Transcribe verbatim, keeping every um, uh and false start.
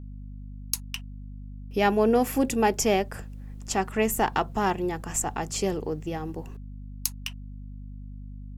Yamo nofut matek chakre sa apar nyaka sa achiel odhiambo.